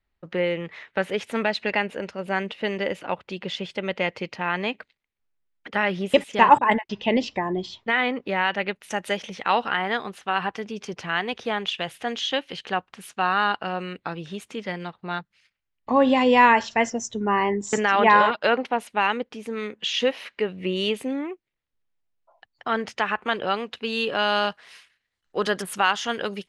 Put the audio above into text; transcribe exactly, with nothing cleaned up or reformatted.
zu bilden. Was ich zum Beispiel ganz interessant finde, ist auch die Geschichte mit der Titanic. Da hieß es Gibt's da ja auch eine? Die kenne ich gar nicht. nein, ja, da gibt's tatsächlich auch eine. Und zwar hatte die Titanic ja ein Schwesternschiff. Ich glaube, das war, ähm, ah, wie hieß die denn nochmal? Oh ja, ja, ich weiß, was du meinst. Genau, und Ja, ir irgendwas war mit diesem Schiff gewesen. Und da hat man irgendwie, äh, oder das war schon irgendwie